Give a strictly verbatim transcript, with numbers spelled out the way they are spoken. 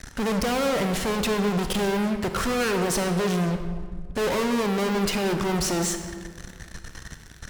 For the duller and fainter we became, the clearer was our vision, though only in momentary glimpses.